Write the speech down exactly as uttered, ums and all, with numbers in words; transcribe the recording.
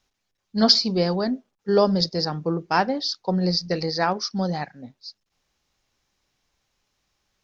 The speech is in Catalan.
No s'hi veuen plomes desenvolupades com les de les aus modernes.